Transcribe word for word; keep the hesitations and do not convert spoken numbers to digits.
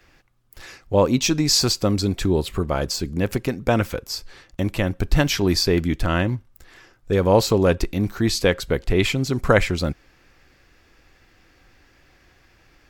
While each of these systems and tools provide significant benefits and can potentially save you time, they have also led to increased expectations and pressures on